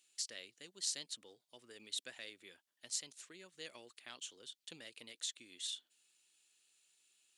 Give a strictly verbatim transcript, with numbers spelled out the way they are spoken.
Next day, they were sensible of their misbehaviour and sent three of their old counsellors to make an excuse.